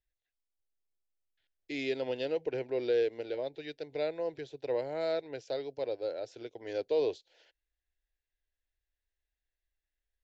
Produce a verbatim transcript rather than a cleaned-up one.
Y en la mañana, por ejemplo, le- me levanto yo temprano, empiezo a trabajar, me salgo para da- hacerle comida a todos.